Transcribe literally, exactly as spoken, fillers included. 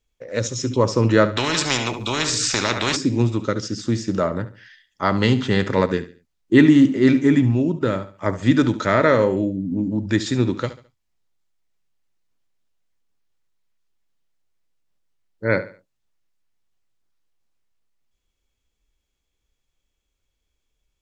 essa situação de a dois minutos, dois, sei lá, dois segundos do cara se suicidar, né? A mente entra lá dentro. Ele, ele, ele muda a vida do cara, o, o o destino do cara? É,